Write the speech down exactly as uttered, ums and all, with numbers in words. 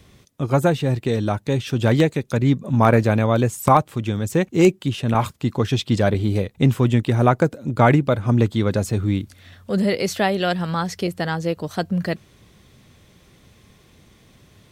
गजा शहर के इलाके शुजाइया के करीब मारे जाने वाले सात फौजियों में से एक की शनाख्त की कोशिश की जा रही है। इन फौजियों की हलाकत गाड़ी पर हमले की वजह से हुई। उधर इसराइल और हमास के इस तनाज़े को खत्म कर